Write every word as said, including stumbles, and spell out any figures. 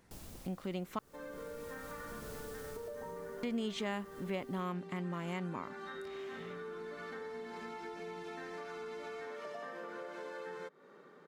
including Indonesia, Vietnam, and Myanmar.